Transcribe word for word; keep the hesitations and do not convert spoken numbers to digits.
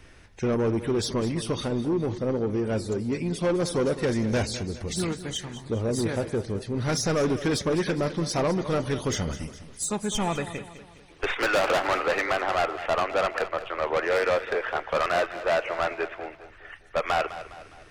جناب آقای دکتر اسماعیلی سخنگوی محترم قوه قضاییه، این سوال و سوالاتی از این دست شده بپرسید. ظاهرا روی خط ارتباطیمون هستن. آقای دکتر اسماعیلی خدمتتون سلام میکنم، خیلی خوش آمدید. صبح شما بخیر. بسم الله الرحمن الرحیم. من هم عرض سلام دارم خدمت جناب آقای راس، همکاران عزیز ارجمندتون و مرد